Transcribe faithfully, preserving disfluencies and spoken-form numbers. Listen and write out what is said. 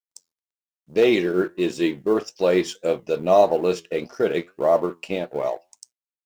Vader is the birthplace of the novelist and critic Robert Cantwell.